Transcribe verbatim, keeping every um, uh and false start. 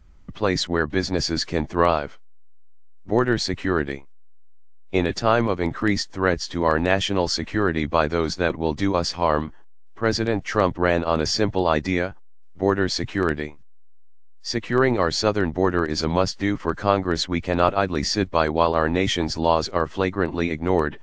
a place where businesses can thrive. Border security. In a time of increased threats to our national security by those that will do us harm, President Trump ran on a simple idea: border security. Securing our southern border is a must-do for Congress. We cannot idly sit by while our nation's laws are flagrantly ignored,